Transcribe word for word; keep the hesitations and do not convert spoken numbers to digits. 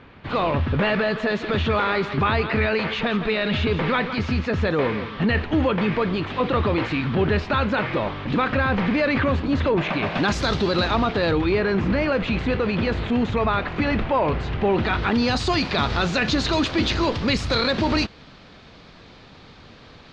V B C Specialized Bike Rally Championship dva tisíce sedm. Hned úvodní podnik v Otrokovicích bude stát za to. Dvakrát dvě rychlostní zkoušky. Na startu vedle amatérů jeden z nejlepších světových jezdců Slovák Filip Polc, Polka Ania Sojka a za českou špičku mistr republiky